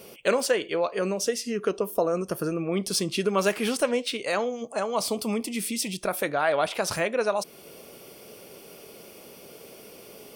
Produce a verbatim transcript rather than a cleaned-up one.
Eu não sei, eu, eu não sei se o que eu tô falando tá fazendo muito sentido, mas é que justamente é um, é um assunto muito difícil de trafegar. Eu acho que as regras, elas...